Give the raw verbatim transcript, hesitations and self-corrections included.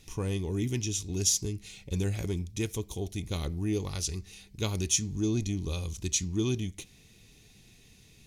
praying or even just listening, and they're having difficulty, God, realizing, God, that you really do love, that you really do care.